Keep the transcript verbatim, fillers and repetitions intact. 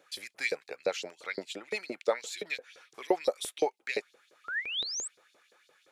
Светенко, нашему хранителю времени, потому что сегодня ровно сто пять